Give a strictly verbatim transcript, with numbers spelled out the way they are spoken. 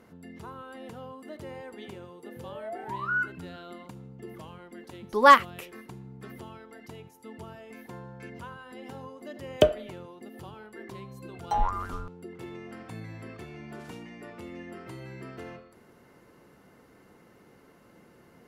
Hi-ho the dairy-o, the farmer in the dell. The farmer takes black. The farmer takes the wife. Hi-ho the dairy-o, the farmer takes the wife.